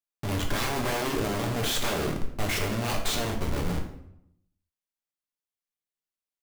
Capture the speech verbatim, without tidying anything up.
Was gone away along the stone, I shall not send for them.